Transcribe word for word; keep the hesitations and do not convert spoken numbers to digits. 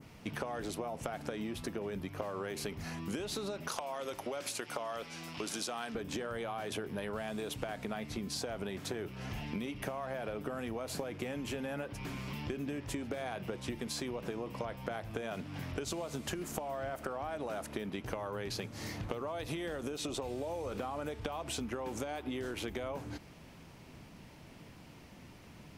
Cars as well. In fact, I used to go IndyCar racing. This is a car, the Webster car, was designed by Jerry Eisert, and they ran this back in nineteen seventy-two. Neat car, had a Gurney Westlake engine in it. Didn't do too bad, but you can see what they looked like back then. This wasn't too far after I left IndyCar racing. But right here, this is a Lola. Dominic Dobson drove that years ago.